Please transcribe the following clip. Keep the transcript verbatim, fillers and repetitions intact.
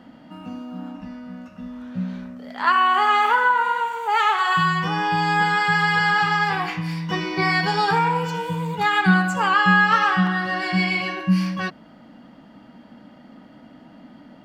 But I, I never waited out on time.